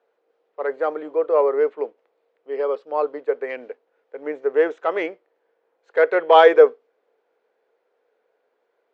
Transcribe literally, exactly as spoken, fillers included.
For example, you go to our wave flume, we have a small beach at the end. That means the waves coming scattered by the